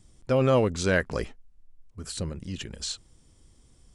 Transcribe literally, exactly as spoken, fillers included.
Don't know exactly, with some uneasiness.